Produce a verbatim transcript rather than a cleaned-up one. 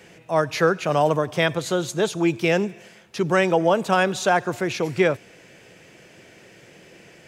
our church on all of our campuses this weekend to bring a one-time sacrificial gift.